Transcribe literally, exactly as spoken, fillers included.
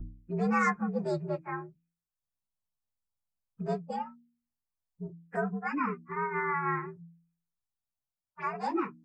बिना आंखों के देख लेता हूँ। देखते हैं तो हुआ ना। हाँ हाँ हाँ ना।